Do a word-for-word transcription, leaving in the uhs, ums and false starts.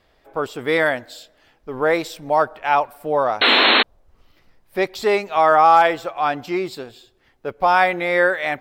Perseverance, the race marked out for us. Fixing our eyes on Jesus, the pioneer and